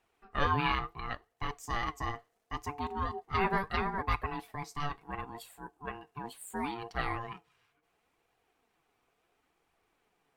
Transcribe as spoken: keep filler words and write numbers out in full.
Oh yeah, yeah, that's uh, that's a that's a good one. I remember, I remember back when it was first out, when it was fr- when it was free entirely.